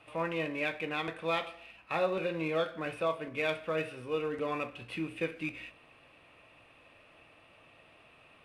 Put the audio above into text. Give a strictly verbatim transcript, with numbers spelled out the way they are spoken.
California and the economic collapse. I live in New York myself, and gas prices literally going up to two fifty.